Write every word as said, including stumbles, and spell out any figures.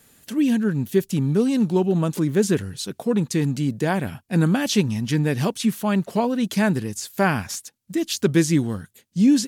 three hundred fifty million global monthly visitors, according to Indeed data, and a matching engine that helps you find quality candidates fast. Ditch the busy work. Use